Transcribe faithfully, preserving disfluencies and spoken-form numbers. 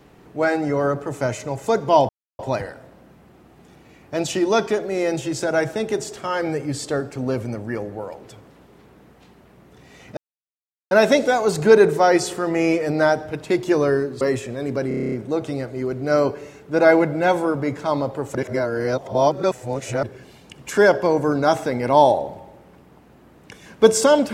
when you're a professional football player. And she looked at me and she said, I think it's time that you start to live in the real world. And I think that was good advice for me in that particular situation. Anybody looking at me would know that I would never become a professional trip over nothing at all. But sometimes